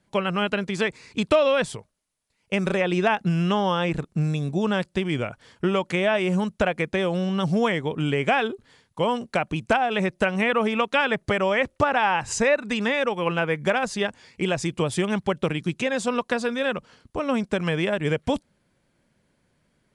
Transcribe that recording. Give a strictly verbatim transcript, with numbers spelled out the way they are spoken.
con las nueve treinta y seis y todo eso. En realidad no hay ninguna actividad. Lo que hay es un traqueteo, un juego legal con capitales extranjeros y locales, pero es para hacer dinero con la desgracia y la situación en Puerto Rico. ¿Y quiénes son los que hacen dinero? Pues los intermediarios. Y después